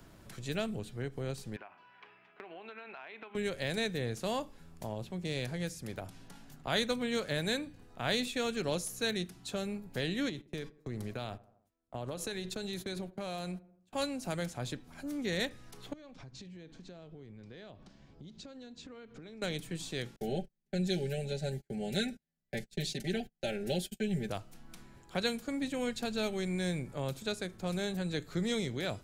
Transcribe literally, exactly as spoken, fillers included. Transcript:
부진한 모습을 보였습니다. 그럼 오늘은 아이더블유엔에 대해서 어, 소개하겠습니다. 아이더블유엔은 아이쉐어즈 러셀 이천 밸류 이티에프입니다. 어, 러셀 이천 지수에 속한 천사백사십일 개 소형 가치주에 투자하고 있는데요. 이천 년 칠월 블랙락이 출시했고 현재 운용자산 규모는 백칠십일억 달러 수준입니다. 가장 큰 비중을 차지하고 있는 어, 투자 섹터는 현재 금융이고요.